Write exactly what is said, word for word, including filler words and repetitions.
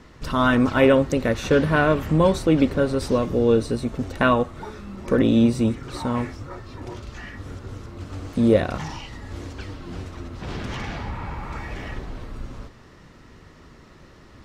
time. I don't think I should have, mostly because this level is, as you can tell, pretty easy, so yeah.